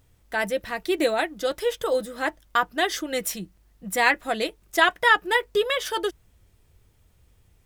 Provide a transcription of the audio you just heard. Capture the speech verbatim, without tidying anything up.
কাজে ফাঁকি দেওয়ার যথেষ্ট অজুহাত আপনার শুনেছি, যার ফলে চাপটা আপনার টিমের সদস্য